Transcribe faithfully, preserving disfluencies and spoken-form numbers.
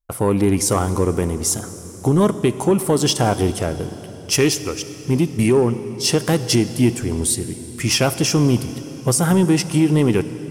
دفعه لیریکس آهنگا رو بنویسم. گونار به کل فازش تغییر کرده بود. چشم داشت. میدید بیورن چقدر جدیه توی موسیقی. پیشرفتشو میدید. واسه همین بهش گیر نمیداد.